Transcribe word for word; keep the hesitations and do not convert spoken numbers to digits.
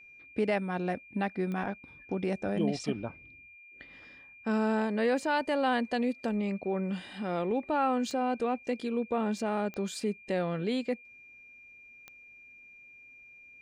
pidemmälle näkymää budjetoinnissa? Joo, kyllä. No jos ajatellaan, että nyt on niin kuin lupa on saatu, apteekin lupa on saatu, sitten on liike